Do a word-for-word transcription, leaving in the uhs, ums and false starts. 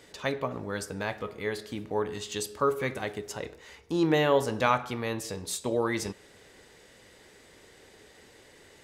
type on, whereas the MacBook Air's keyboard is just perfect. I could type emails and documents and stories and